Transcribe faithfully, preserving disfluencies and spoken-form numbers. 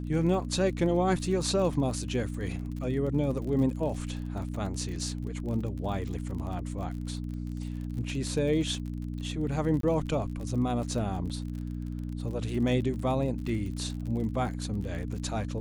You have not taken a wife to yourself, Master Geoffrey, or you would know that women oft have fancies which wander widely from hard facts. And she says she would have him brought up as a man-at-arms, so that he may do valiant deeds and win back some day the title